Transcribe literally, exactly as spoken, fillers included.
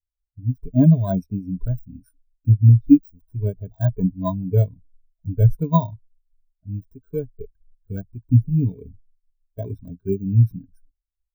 He used to analyze these impressions, give new features to what had happened long ago, and best of all, I used to correct it, correct it continually. That was my great amusement.